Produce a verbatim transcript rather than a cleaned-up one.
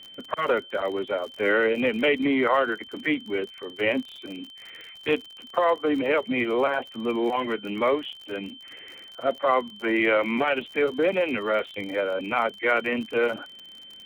the product I was out there, and it made me harder to compete with for Vince, and it probably helped me to last a little longer than most, and I probably uh, might have still been in the wrestling had I not got into